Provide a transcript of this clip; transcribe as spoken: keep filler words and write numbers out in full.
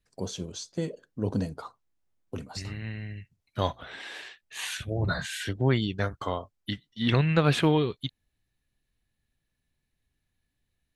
引っ越しをしてろくねんかんおりまうした。ーん。あ、そうなんです。すごい、なんか、い、いろんな場所行っ